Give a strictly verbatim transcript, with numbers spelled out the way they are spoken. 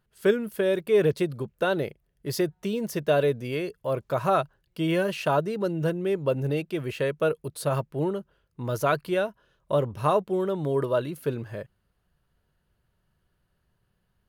Filmfare के रचित गुप्ता ने इसे तीन सितारे दिए और कहा कि यह शादी बंधन में बंधने के विषय पर उत्साहपूर्ण, मज़ाक़िया और भावपूर्ण मोड़ वाली फ़िल्म है।